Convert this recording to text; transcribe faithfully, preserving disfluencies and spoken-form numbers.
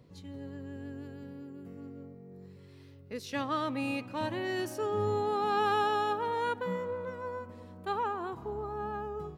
is shami karesu abel da hua